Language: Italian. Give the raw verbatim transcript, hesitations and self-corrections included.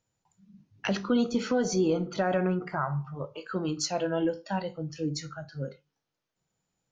Alcuni tifosi entrarono in campo e cominciarono a lottare contro i giocatori.